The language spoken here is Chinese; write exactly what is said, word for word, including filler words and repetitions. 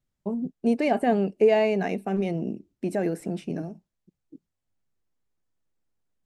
哦，你对好像 A I 哪一方面比较有兴趣呢？